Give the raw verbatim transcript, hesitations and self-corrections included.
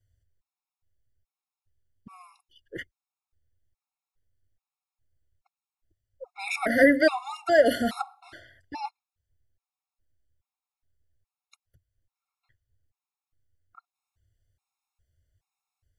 还是被我蒙对了。